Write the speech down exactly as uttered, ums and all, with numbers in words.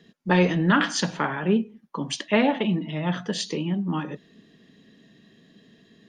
By in nachtsafari komst each yn each te stean mei it